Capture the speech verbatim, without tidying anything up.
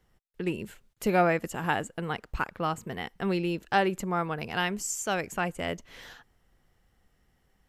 leave to go over to hers and like pack last minute, and we leave early tomorrow morning, and I'm so excited.